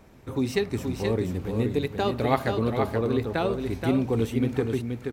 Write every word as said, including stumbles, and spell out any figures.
Judicial, que es un poder independiente del Estado, trabaja con otro poder del Estado que tiene un conocimiento específico